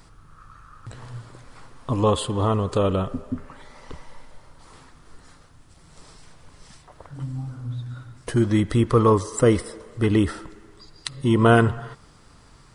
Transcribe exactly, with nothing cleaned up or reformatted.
Allah subhanahu wa ta'ala to the people of faith, belief, Iman,